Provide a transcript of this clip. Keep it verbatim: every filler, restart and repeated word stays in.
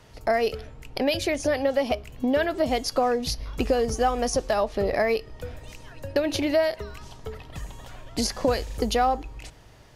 All right, and make sure it's not none of the none of the head scarves because that'll mess up the outfit. All right, don't you do that. Just quit the job.